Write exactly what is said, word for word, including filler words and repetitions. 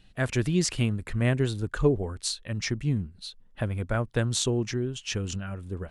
After these came the commanders of the cohorts and tribunes, having about them soldiers chosen out of the rest.